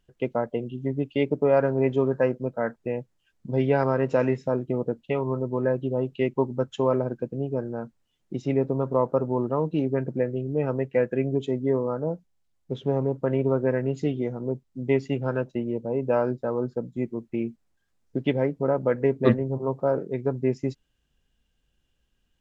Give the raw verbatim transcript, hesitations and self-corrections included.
के काटेंगी, क्योंकि केक तो यार अंग्रेजों के टाइप में काटते हैं। भैया हमारे चालीस साल के हो रखे हैं, उन्होंने बोला है कि भाई केक को बच्चों वाला हरकत नहीं करना। इसीलिए तो मैं प्रॉपर बोल रहा हूँ कि इवेंट प्लानिंग में हमें कैटरिंग जो चाहिए होगा ना, उसमें हमें पनीर वगैरह नहीं चाहिए, हमें देसी खाना चाहिए भाई, दाल चावल सब्जी रोटी। क्योंकि भाई थोड़ा बर्थडे तो प्लानिंग हम लोग का एकदम देसी।